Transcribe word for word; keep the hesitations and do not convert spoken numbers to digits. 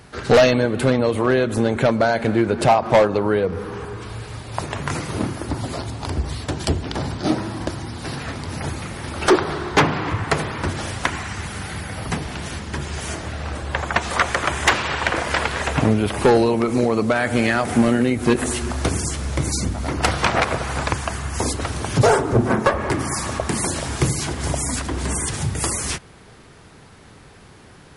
Lay them in between those ribs and then come back and do the top part of the rib. We'll just pull a little bit more of the backing out from underneath it.